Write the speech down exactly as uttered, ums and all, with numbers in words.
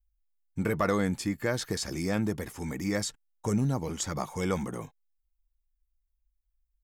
Reparó en chicas que salían de perfumerías con una bolsa bajo el hombro.